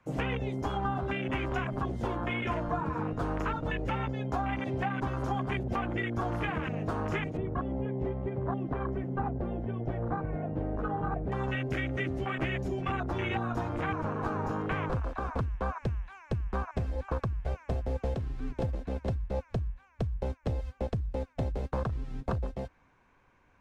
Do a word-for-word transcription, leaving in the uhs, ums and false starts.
Ladies for all ladies, I so should be alright. I'm a diamond buying diamonds, walking funky gon' shine. Can't you hold your kick and hold your wrist, I told you with time. So I dedicate this one here to my Valentine.